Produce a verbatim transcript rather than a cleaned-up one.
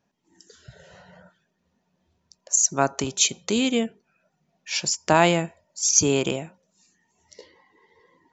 Сваты четыре, шестая серия.